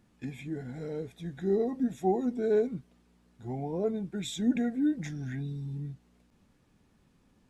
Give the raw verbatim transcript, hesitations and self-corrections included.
If you have to go before then, go on in pursuit of your dream.